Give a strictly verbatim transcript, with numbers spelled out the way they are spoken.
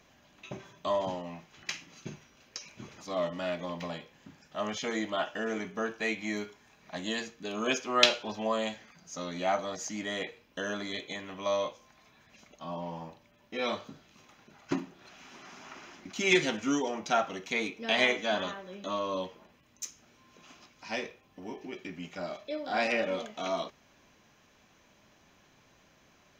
Um, sorry, man, going blank. I'm gonna show you my early birthday gift. I guess the restaurant was one, so y'all gonna see that earlier in the vlog. Um, yeah. The kids have drew on top of the cake. No, I had got a, uh, I, what would it be called? It I had a, uh,